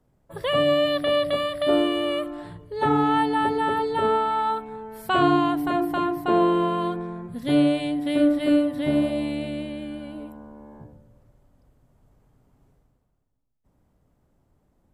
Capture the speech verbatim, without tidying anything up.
Ré, ré, ré, ré. La, la, la, la. Fa, fa, fa, fa. Ré, ré, ré, ré.